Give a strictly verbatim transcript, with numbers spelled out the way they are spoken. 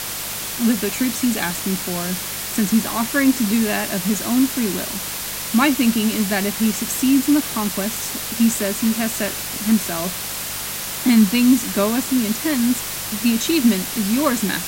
with the troops he's asking for, since he's offering to do that of his own free will. My thinking is that if he succeeds in the conquest he says he has set himself, and things go as he intends, the achievement is yours, Master